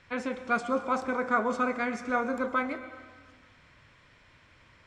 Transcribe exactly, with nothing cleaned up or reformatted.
से class twelfth pass कर रखा है वो सारे कैंडिडेट्स के लिए आवेदन कर पाएंगे।